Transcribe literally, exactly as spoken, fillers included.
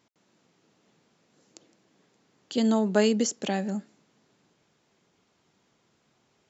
кино бои без правил